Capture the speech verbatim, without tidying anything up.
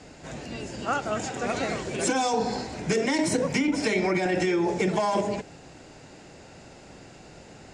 Uh-oh. Okay. So the next deep thing we're going to do involves